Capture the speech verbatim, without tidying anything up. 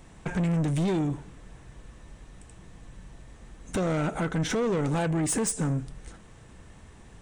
happening in the view, the our controller library system